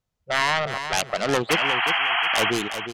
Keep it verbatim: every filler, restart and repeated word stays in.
nó mạch lạc và nó logic logic tại vì tại vì